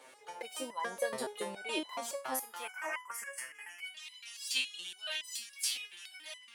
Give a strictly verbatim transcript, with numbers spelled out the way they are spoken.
백신 완전 접종률이 팔십 퍼센트에 달할 것으로 전망된 십이월 십칠일부터는